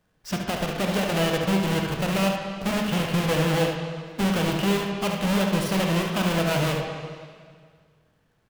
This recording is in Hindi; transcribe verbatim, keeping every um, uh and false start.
सत्ता पर कब्जा बनाए रखने के लिए खतरनाक पूरे खेल खेल रहे हैं। इनका ये खेल अब दुनिया को समझ में आने लगा है।